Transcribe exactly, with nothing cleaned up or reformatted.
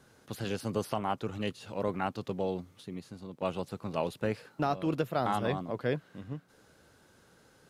V podstate, že som dostal na Tour hneď o rok na to, to bol, si myslím, som to považoval celkom za úspech. Na Tour de France, áno, hej? Áno. Okay. Uh-huh.